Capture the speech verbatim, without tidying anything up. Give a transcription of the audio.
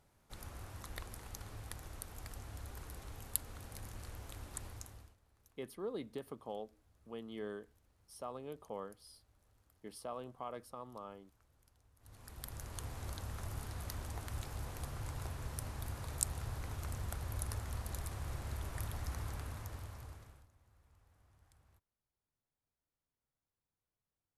It's really difficult when you're selling a course, you're selling products online,